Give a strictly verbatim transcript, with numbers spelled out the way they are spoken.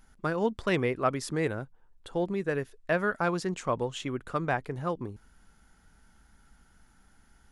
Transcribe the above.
My old playmate Labismena told me that if ever I was in trouble she would come back and help me.